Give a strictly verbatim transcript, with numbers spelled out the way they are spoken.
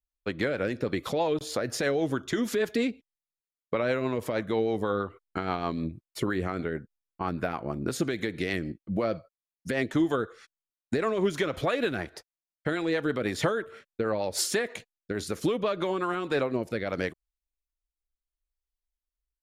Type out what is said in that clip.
But good. I think they'll be close. I'd say over two fifty, but I don't know if I'd go over um, three hundred on that one. This will be a good game. Well, Vancouver, they don't know who's going to play tonight. Apparently everybody's hurt. They're all sick. There's the flu bug going around. They don't know if they got to make